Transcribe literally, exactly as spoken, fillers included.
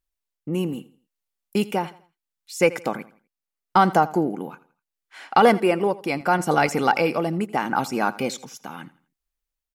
Nimi, ikä, sektori. Antaa kuulua. Alempien luokkien kansalaisilla ei ole mitään asiaa keskustaan.